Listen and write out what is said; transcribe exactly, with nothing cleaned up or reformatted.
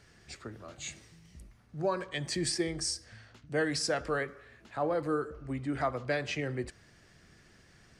pretty much. One and two sinks, very separate. However, we do have a bench here in between.